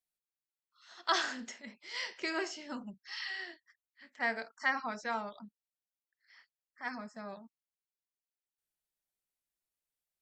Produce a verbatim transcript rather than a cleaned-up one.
啊，对，Q Q 炫舞太个太好笑了，太好笑了。